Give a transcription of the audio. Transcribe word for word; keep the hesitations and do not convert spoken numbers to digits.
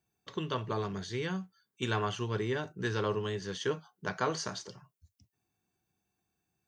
Es pot contemplar la masia i la masoveria des de la urbanització de Cal Sastre.